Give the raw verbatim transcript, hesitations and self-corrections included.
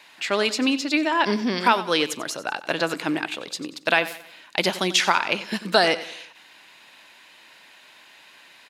naturally to me to do that. Mm-hmm. Probably it's more so that, that it doesn't come naturally to me. But I've, I definitely try. But